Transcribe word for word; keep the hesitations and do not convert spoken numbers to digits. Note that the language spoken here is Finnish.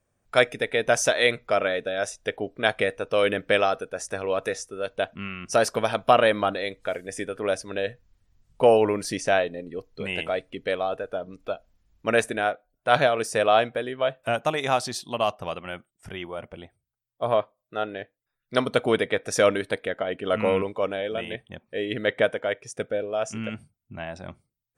kaikki tekee tässä enkkareita, ja sitten kun näkee, että toinen pelaa tätä, sitten haluaa testata, että mm. saisiko vähän paremman enkkarin, ja siitä tulee semmoinen koulun sisäinen juttu, niin. että kaikki pelaa tätä, mutta monesti nämä, tämähän olisi selainpeli vai? Tämä oli ihan siis ladattava tämmöinen freeware-peli. Oho, no niin. No mutta kuitenkin, että se on yhtäkkiä kaikilla mm. koulun koneilla, niin, niin ei ihmekään, että kaikki sitten pelaa sitä. Mm. Näin se on.